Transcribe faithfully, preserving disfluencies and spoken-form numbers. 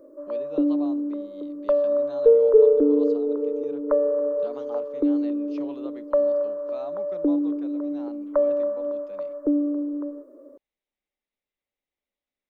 وده طبعا بي- بيخلينا يعني بيوفر لي فرص عمل كتيرة، زي ما احنا عارفين يعني الشغل ده بيكون مطلوب. فممكن برضه تكلميني عن هواياتك برضه التانية.